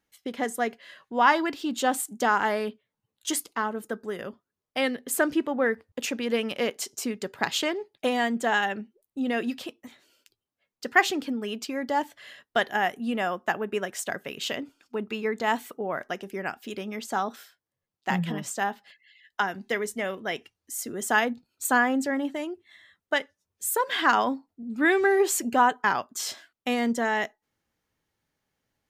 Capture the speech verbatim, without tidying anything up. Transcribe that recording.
because, like, why would he just die just out of the blue? And some people were attributing it to depression. And, um, you know, you can't... Depression can lead to your death, but, uh, you know, that would be like starvation would be your death, or like if you're not feeding yourself, that mm-hmm. kind of stuff. Um, there was no like suicide signs or anything, but somehow rumors got out, and uh,